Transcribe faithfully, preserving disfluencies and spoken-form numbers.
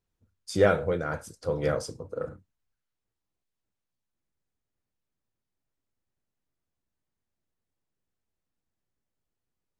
其他人会拿止痛药什么的。